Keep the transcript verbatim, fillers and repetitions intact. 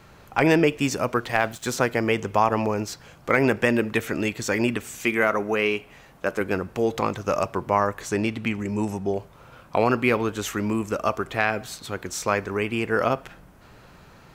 I'm going to make these upper tabs just like I made the bottom ones, but I'm going to bend them differently because I need to figure out a way that they're going to bolt onto the upper bar because they need to be removable. I want to be able to just remove the upper tabs so I could slide the radiator up.